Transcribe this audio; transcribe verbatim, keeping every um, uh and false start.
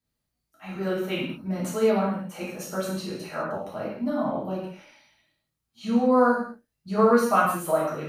I really think mentally I wanna take this person to a terrible place. No, like, your your response is likely